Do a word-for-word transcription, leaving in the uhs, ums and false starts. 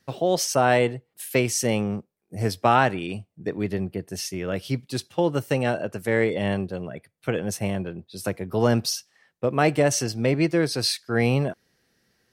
the whole side facing his body that we didn't get to see. Like he just pulled the thing out at the very end and like put it in his hand and just like a glimpse. But my guess is maybe there's a screen